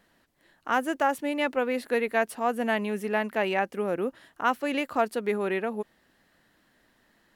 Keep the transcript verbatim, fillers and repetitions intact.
आज तास्मेनिया प्रवेश गरेका छ जना न्युजिल्यान्डका यात्रुहरू आफैले खर्च बेहोरेर हो